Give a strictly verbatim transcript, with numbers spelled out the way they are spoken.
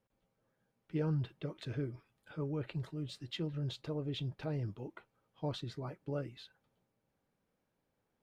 Beyond "Doctor Who", her work includes the children's television tie-in book "Horses Like Blaze".